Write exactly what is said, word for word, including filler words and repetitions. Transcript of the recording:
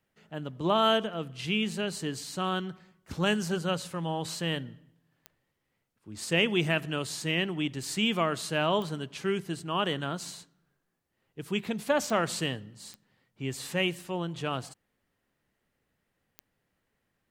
And the blood of Jesus, his Son, cleanses us from all sin. If we say we have no sin, we deceive ourselves, and the truth is not in us. If we confess our sins, he is faithful and just